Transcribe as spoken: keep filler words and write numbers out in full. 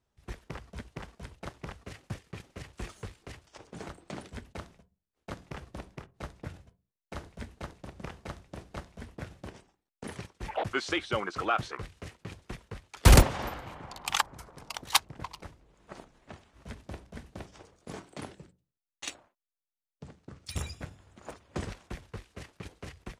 The safe zone is collapsing.